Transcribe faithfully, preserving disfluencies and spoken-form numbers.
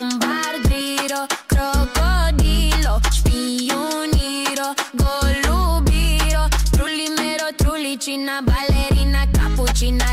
Un bar grido, crocodilo, špioniro, golubiro, trulimero, trulicina, balerina, capuchina.